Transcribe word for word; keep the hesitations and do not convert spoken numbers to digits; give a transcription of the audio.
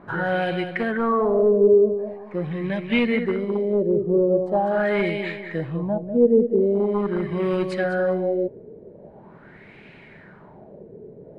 प्यार करो कहीं न फिर देर हो जाए, कहीं न फिर देर हो जाए।